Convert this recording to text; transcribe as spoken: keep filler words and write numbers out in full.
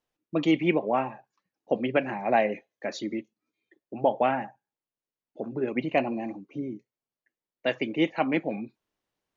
เมื่อกี้พี่บอกว่าผมมีปัญหาอะไรกับชีวิตผมบอกว่าผมเบื่อวิธีการทำงานของพี่แต่สิ่งที่ทำให้ผม